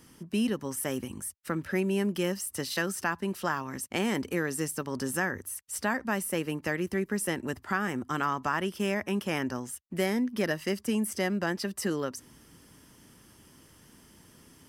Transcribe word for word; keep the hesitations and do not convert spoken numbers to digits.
Beatable savings, from premium gifts to show-stopping flowers and irresistible desserts. Start by saving thirty-three percent with Prime on all body care and candles. Then get a fifteen-stem bunch of tulips